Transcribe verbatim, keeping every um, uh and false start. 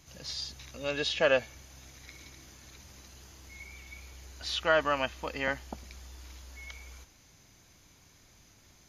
This, I'm going to just try to scribe around my foot here.